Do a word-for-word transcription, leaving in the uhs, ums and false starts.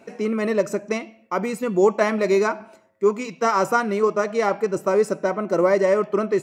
तीन महीने लग सकते हैं। अभी इसमें बहुत टाइम लगेगा क्योंकि इतना आसान नहीं होता कि आपके दस्तावेज सत्यापन करवाए जाए और तुरंत